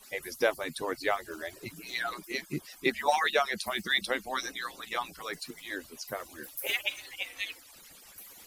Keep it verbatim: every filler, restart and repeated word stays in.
Abe is definitely towards younger. And, you know, if, if you are young at twenty-three and twenty-four, then you're only young for like two years. It's kind of weird. And, and, and